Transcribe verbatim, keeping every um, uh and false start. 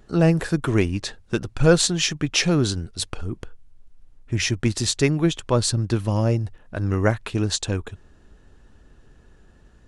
length agreed that the person should be chosen as Pope, who should be distinguished by some divine and miraculous token.